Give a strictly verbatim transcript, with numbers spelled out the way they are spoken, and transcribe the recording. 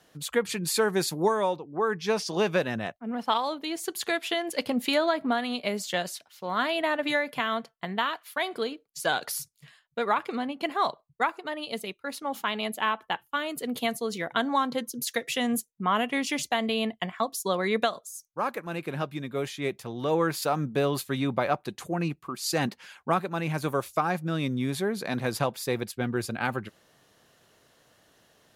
subscription service world, we're just living in it. And with all of these subscriptions, it can feel like money is just flying out of your account, and that, frankly, sucks. But Rocket Money can help. Rocket Money is a personal finance app that finds and cancels your unwanted subscriptions, monitors your spending, and helps lower your bills. Rocket Money can help you negotiate to lower some bills for you by up to twenty percent. Rocket Money has over five million users and has helped save its members an average of